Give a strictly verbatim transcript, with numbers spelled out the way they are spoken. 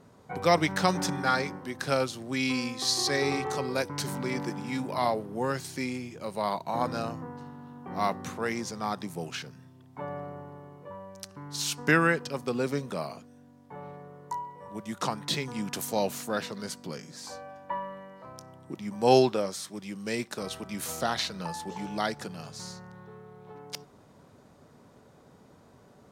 But God, we come tonight because we say collectively that you are worthy of our honor, our praise, and our devotion. Spirit of the living God, would you continue to fall fresh on this place? Would you mold us? Would you make us? Would you fashion us? Would you liken us?